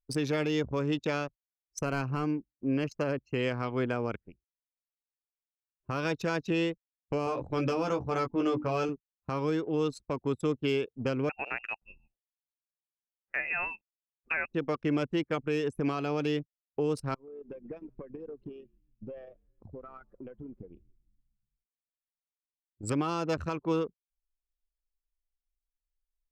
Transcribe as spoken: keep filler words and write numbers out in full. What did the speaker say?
پسې ژاړي خو هیچا سره هم نشته چې هغوی له ورکړي. هغه چا چې په خوندورو خوراکونو کول هغوی اوس په کوڅو کې د لوږې چې په قیمتي کپړې استعمالولې اوس هغوی د ګند په ډیرو کې د خوراک لټون کوي. زما د خلکو